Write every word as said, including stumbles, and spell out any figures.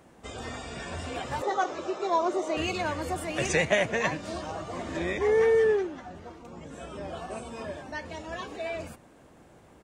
Vamos a seguirle, vamos a seguirle. Sí. Sí.